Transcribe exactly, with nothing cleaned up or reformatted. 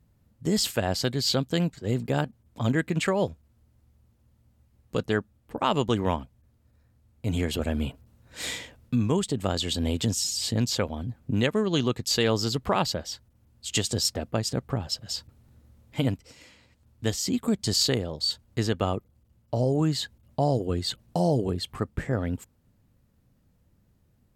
this facet is something they've got under control. But they're probably wrong. And here's what I mean. Most advisors and agents and so on never really look at sales as a process. It's just a step-by-step process. And the secret to sales is about always, always, always preparing